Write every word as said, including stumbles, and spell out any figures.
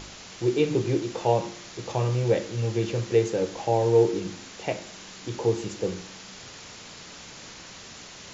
We aim to build econ economy where innovation plays a core role in tech ecosystem.